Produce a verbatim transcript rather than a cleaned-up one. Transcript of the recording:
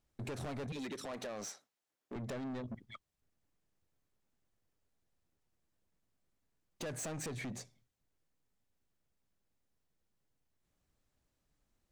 quatre-vingt-quatorze et quatre-vingt-quinze. Il termine quatre, cinq, sept, huit.